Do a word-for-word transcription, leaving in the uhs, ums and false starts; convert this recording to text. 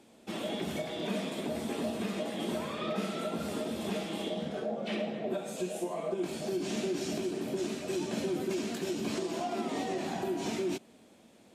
That's just what I do, do, do, do, do, do, do, do, do, do.